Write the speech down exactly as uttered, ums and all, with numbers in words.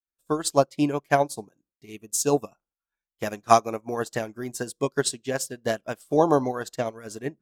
First Latino Councilman, David Silva. Kevin Coughlin of Morristown Green says Booker suggested that a former Morristown resident